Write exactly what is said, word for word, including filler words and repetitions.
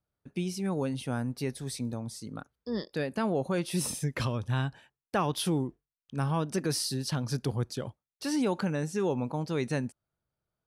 B 是因为我很喜欢接触新东西嘛，嗯，对，但我会去思考它到处，然后这个时长是多久，就是有可能是我们工作一阵子